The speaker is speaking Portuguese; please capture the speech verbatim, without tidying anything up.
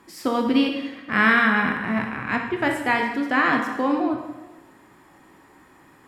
sobre a, a, a privacidade dos dados, como